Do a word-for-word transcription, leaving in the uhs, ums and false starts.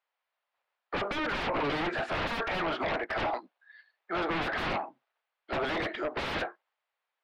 The beautiful believed that the hard day was going to come. It was going to come. So they get to a better